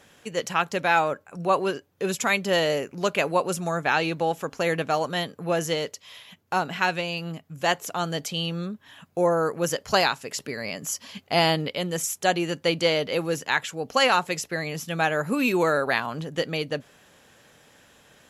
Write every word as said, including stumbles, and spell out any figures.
that talked about what was it was trying to look at what was more valuable for player development. Was it um, having vets on the team, or was it playoff experience? And in the study that they did, it was actual playoff experience, no matter who you were around, that made the